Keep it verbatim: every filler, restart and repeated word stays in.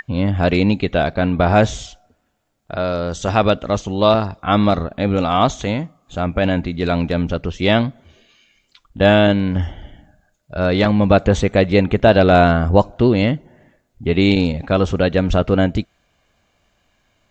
Ya, hari ini kita akan bahas uh, sahabat Rasulullah Amr ibn al-As ya, sampai nanti jelang jam satu siang. Dan uh, yang membatasi kajian kita adalah waktu ya. Jadi kalau sudah jam satu nanti